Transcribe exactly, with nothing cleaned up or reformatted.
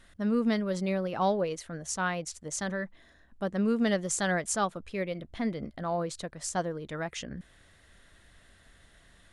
The movement was nearly always from the sides to the center, but the movement of the center itself appeared independent and always took a southerly direction.